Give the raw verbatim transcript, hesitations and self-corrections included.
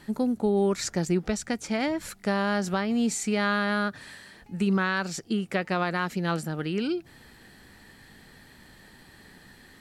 Un concurs que es diu Pesca Chef, que es va iniciar dimarts i que acabarà a finals d'abril.